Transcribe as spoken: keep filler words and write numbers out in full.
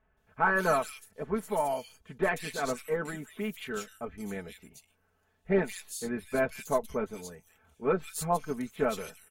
high enough if we fall to dash us out of every feature of humanity. Hence, it is best to talk pleasantly. Let's talk of each other.